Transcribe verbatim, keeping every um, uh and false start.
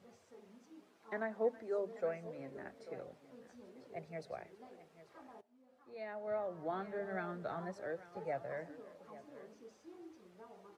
And I hope you'll join me in that too. And here's why. Yeah, we're all wandering around on this earth together.